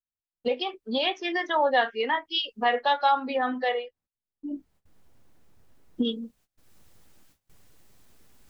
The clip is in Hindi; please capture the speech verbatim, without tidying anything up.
लेकिन ये चीजें जो हो जाती है ना कि घर का काम भी हम करें। हम्म।